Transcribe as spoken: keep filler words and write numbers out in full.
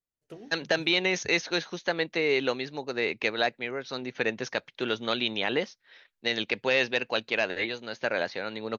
¿Tú? Tam- También es, es, es justamente lo mismo de que Black Mirror, son diferentes capítulos no lineales en el que puedes ver cualquiera de ellos, no está relacionado ninguno